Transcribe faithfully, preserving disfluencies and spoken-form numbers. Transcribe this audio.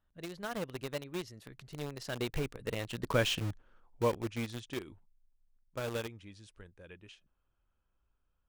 But he was not able to give any reasons for continuing the Sunday paper that answered the question, "What would Jesus do?" by letting Jesus print that edition.